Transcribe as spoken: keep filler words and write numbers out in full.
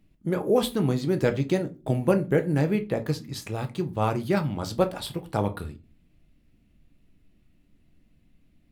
مےٚ اوس نہٕ مٔنزِمہِ درجہِ كین كُمبن پیٹھ نوِ ٹیکس اصلاح كہِ واریاہ مثبت اثرُک توقع۔